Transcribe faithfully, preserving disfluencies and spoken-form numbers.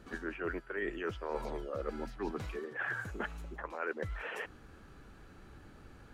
i due giorni tre io sono ero molto blu perché la madre